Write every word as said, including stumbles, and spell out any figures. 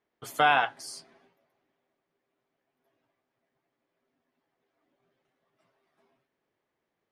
Facts.